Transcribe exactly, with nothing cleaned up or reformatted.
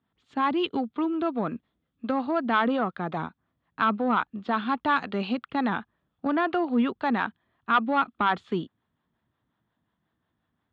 ᱥᱟᱹᱨᱤ ᱩᱯᱨᱩᱢ ᱫᱚᱵᱚᱱ ᱫᱚᱦᱚ ᱫᱟᱲᱮ ᱟᱠᱟᱫᱟ᱾ ᱟᱵᱚᱣᱟᱜ ᱡᱟᱦᱟᱸᱴᱟᱜ ᱨᱮᱦᱮᱫ ᱠᱟᱱᱟ ᱚᱱᱟ ᱫᱚ ᱦᱩᱭᱩᱜ ᱠᱟᱱᱟ ᱟᱵᱚᱣᱟᱜ ᱯᱟᱹᱨᱥᱤ᱾